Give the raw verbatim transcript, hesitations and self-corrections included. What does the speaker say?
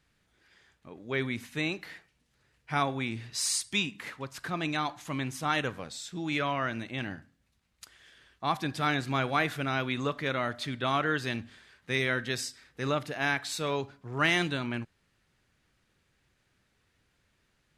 the way we think, how we speak, what's coming out from inside of us, who we are in the inner. Oftentimes, my wife and I, we look at our two daughters, and they are just, they love to act so random and